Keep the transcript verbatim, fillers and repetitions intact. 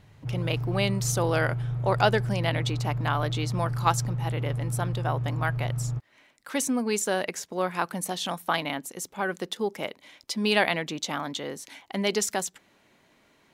can make wind, solar, or other clean energy technologies more cost competitive in some developing markets. Chris and Louisa explore how concessional finance is part of the toolkit to meet our energy challenges, and they discuss